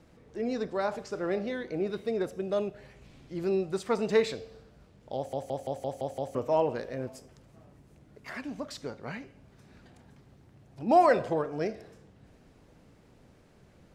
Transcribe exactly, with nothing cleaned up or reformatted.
any of the graphics that are in here, any of the thing that's been done, even this presentation, all, all, all, all, all, all, all with all of it, and it's, it kind of looks good, right? More importantly,